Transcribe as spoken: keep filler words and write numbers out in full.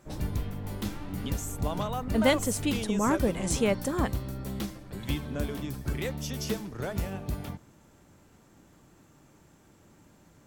and then to speak to Margaret as he had done.